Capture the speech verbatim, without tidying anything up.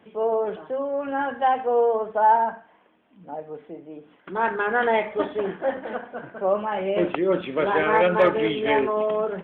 Fortuna da cosa? Mai così dice. Mamma non è così. Come è? Oggi, oggi facciamo una grande